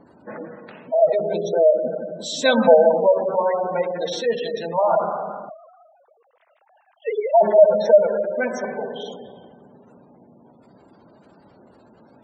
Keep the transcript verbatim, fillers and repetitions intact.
Uh, it was a symbol of what it's like to make decisions in life. See, you have a set of principles.